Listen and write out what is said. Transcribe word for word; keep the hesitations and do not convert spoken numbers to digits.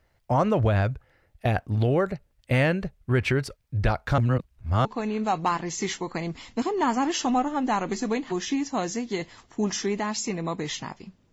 on the web at lord and richards dot com. ما کنیم و بررسیش بکنیم. میخوایم نظر شما رو هم در رابطه با این حواشی تازه پولشویی در سینما بشنویم.